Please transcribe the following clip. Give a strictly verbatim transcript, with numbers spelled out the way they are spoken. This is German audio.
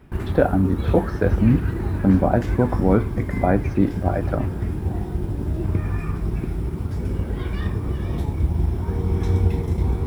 An die Truchsessen von Waldburg-Wolfegg-Waldsee weiter.